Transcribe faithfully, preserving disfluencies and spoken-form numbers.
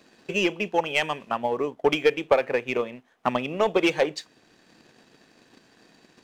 எப்படி போகணும்? ஏன் மேம் நம்ம ஒரு கொடி கட்டி பறக்கிற ஹீரோயின், நம்ம இன்னும் பெரிய ஹைட்ஸ்